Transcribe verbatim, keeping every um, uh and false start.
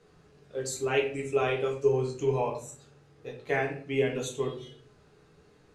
It's like the flight of those two hawks. It can't be understood.